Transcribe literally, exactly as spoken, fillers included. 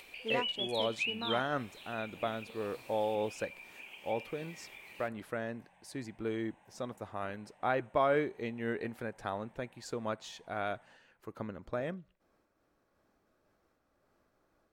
it was rammed, and the bands were all sick. All Twins, Brand New Friend, Susie Blue, Son of the Hounds. I bow in your infinite talent. Thank you so much uh, for coming and playing.